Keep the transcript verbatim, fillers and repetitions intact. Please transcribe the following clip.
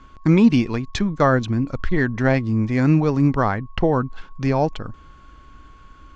Immediately two guardsmen appeared dragging the unwilling bride toward the altar.